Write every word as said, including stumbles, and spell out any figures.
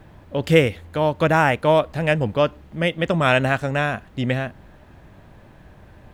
โอเคก็ก็ได้ก็ถ้างั้นผมก็ไม่ไม่ต้องมาแล้วนะฮะครั้งหน้าดีไหมฮะ